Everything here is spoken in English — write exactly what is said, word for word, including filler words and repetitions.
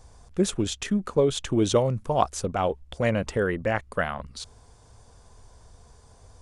This was too close to his own thoughts about planetary backgrounds.